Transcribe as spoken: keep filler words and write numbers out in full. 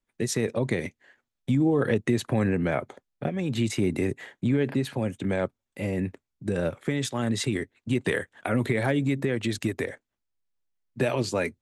They said, okay, you are at this point in the map. I mean, G T A did. You're at this point of the map, and the finish line is here. Get there. I don't care how you get there, just get there. That was like